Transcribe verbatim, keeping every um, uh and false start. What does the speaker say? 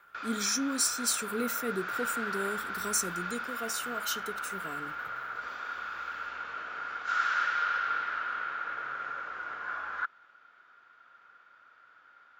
Il joue aussi sur l'effet de profondeur grâce à des décorations architecturales.